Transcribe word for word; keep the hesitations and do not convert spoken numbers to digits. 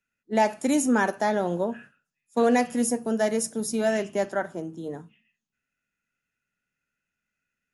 La actriz Marta Longo fue una actriz secundaria exclusiva del teatro argentino.